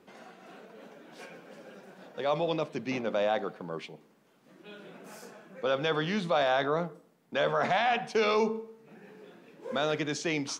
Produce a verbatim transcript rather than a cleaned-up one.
Like, I'm old enough to be in the Viagra commercial. But I've never used Viagra. Never had to. Man, I get the same